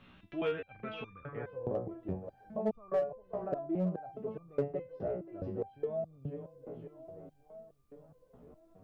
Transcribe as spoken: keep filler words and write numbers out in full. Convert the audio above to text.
puede resolver. Vamos a hablar, vamos a hablar también de la situación de Texas, la situación